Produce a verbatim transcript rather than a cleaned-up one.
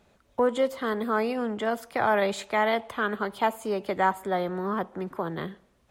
اوج تنهایی اونجاست که آرایشگرت تنها کسیه که دست لای موهات میکنه.